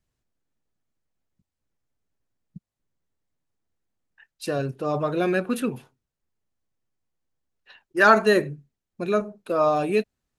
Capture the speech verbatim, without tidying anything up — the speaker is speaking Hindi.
चल तो अब अगला मैं पूछूं। यार देख, मतलब आ, ये